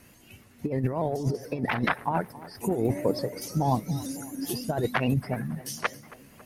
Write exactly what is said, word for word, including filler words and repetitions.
He enrolled in an art school for six months to study painting.